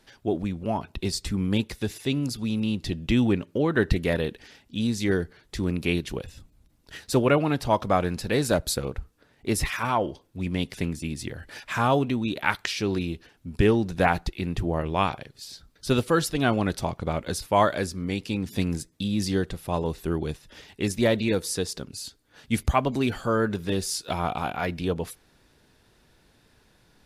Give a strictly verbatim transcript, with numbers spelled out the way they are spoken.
What we want is to make the things we need to do in order to get it easier to engage with. So what I want to talk about in today's episode is how we make things easier. How do we actually build that into our lives? So the first thing I want to talk about as far as making things easier to follow through with is the idea of systems. You've probably heard this uh, idea before.